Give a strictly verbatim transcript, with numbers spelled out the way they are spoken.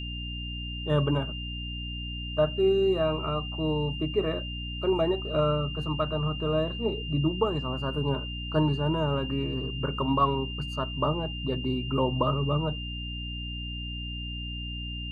Ya benar. Tapi yang aku pikir ya, kan banyak eh, kesempatan hotel air sih di Dubai salah satunya. Kan di sana lagi berkembang pesat banget, jadi global banget.